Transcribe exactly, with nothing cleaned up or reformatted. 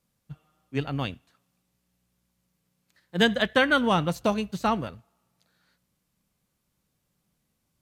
will anoint. And then the Eternal One was talking to Samuel.